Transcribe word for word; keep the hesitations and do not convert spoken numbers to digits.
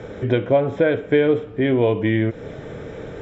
If the concept fails, it will be